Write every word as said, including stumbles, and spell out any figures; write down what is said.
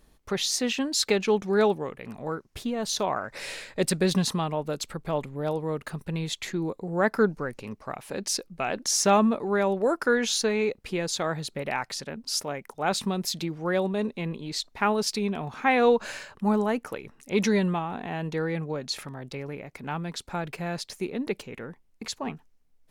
Precision Scheduled Railroading, or P S R. It's a business model that's propelled railroad companies to record-breaking profits, but some rail workers say P S R has made accidents, like last month's derailment in East Palestine, Ohio, more likely. Adrian Ma and Darian Woods from our daily economics podcast, The Indicator, explain.